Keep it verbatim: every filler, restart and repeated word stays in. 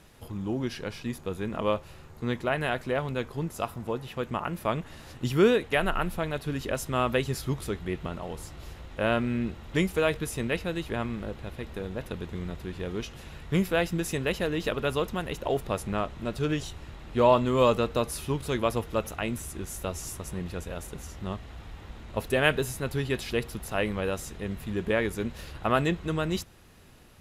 logisch erschließbar sind, aber so eine kleine Erklärung der Grundsachen wollte ich heute mal anfangen. Ich will gerne anfangen natürlich erstmal, welches Flugzeug wählt man aus? Ähm, klingt vielleicht ein bisschen lächerlich, wir haben äh, perfekte Wetterbedingungen natürlich erwischt. Klingt vielleicht ein bisschen lächerlich, aber da sollte man echt aufpassen. Na, natürlich, ja, nö, das, das Flugzeug, was auf Platz eins ist, das, das nehme ich als erstes, ne? Auf der Map ist es natürlich jetzt schlecht zu zeigen, weil das eben viele Berge sind, aber man nimmt nun mal nicht